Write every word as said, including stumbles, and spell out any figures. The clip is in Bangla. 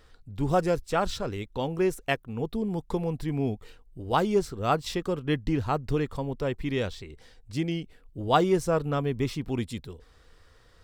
দুহাজার চার সালে কংগ্রেস এক নতুন মুখ্যমন্ত্রী মুখ ওয়াই.এস রাজশেখর রেড্ডির হাত ধরে ক্ষমতায় ফিরে আসে, যিনি ওয়াই.এস.আর নামে বেশি পরিচিত।